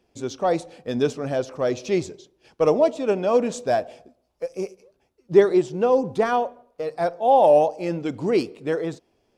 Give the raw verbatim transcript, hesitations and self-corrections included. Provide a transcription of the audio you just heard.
Jesus Christ, and this one has Christ Jesus. But I want you to notice that it, there is no doubt at all in the Greek. There is